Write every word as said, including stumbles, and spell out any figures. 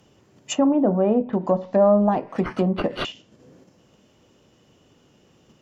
Show me the way to Gospel Light Christian Church.